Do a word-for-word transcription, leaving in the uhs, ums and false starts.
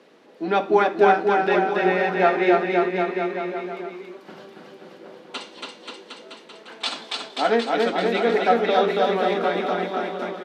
Una puerta de interés de abrir. ¿Vale? Eso significa que están todos